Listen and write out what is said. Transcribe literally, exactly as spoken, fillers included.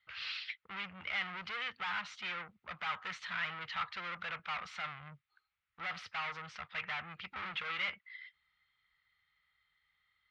We, and we did it last year about this time. We talked a little bit about some love spells and stuff like that, and people enjoyed it.